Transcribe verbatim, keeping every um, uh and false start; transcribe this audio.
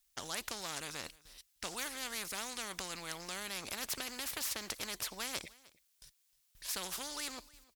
I like a lot of it. But we're very vulnerable and we're learning, and it's magnificent in its way. So holy